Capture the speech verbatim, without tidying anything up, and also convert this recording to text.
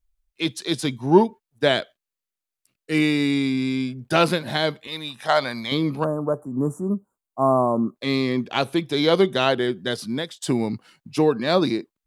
it's it's a group that it doesn't have any kind of name brand recognition. Um, and I think the other guy that, that's next to him, Jordan Elliott,